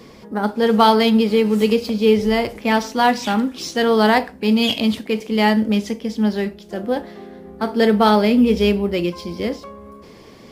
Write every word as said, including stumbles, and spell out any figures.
ve atları bağlayan geceyi burada geçeceğizle kıyaslarsam kişisel olarak beni en çok etkileyen Melisa Kesmez öykü kitabı Atları Bağlayan Geceyi Burada Geçeceğiz.